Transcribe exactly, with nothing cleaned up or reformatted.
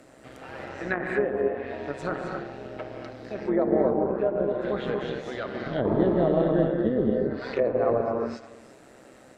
And that's it. That's her. If we got more, we got more. Of course we got more. Yeah, you guys got a lot of great cues. Okay, now let's